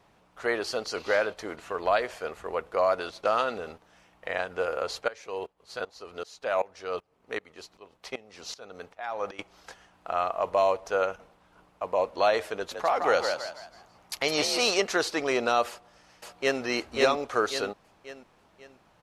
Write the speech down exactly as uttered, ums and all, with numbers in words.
create a sense of gratitude for life and for what God has done, and and a, a special sense of nostalgia, maybe just a little tinge of sentimentality uh, about uh, about life and its, its progress. progress. And you and see, interestingly enough, in the in, young person, in, in, in